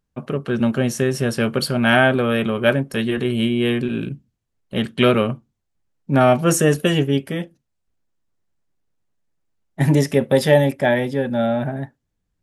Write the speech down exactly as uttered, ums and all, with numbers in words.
No, pero pues nunca hice si aseo personal o del hogar, entonces yo elegí el, el cloro. No, pues se especifique. Dice que pecha en el cabello, no. Ajá.